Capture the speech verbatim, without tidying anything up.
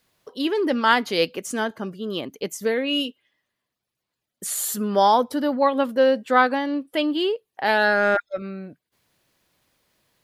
Even the magic, it's not convenient. It's very small to the world of the dragon thingy. Um,